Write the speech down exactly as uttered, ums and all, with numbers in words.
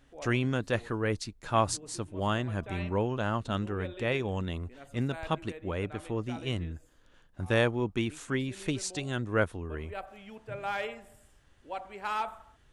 Dreamer-decorated casks of wine have been rolled out under a gay awning in the public way before the inn, and there will be free feasting and revelry. But we have to utilize what we have